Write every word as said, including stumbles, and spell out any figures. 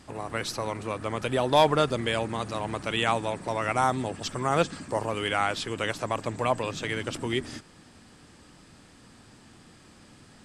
la resta doncs, de, de material d'obra, també el, el material del clavegueram, les canonades, però es reduirà, ha sigut aquesta part temporal, però de seguida que es pugui